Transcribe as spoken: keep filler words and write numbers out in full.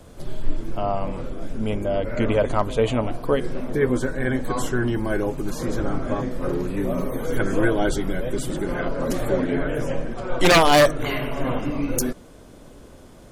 Um, me and uh, Goody had a conversation. I'm like, great. Dave, was there any concern you might open the season on Pup, or were you kind of realizing that this was going to happen before you? You know, I